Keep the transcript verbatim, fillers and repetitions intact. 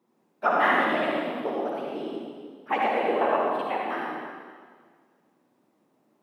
กับหน้านี้เนี่ยเป็นตัวปกติใครจะไปรู้ว่าเราคิดแบบนั้น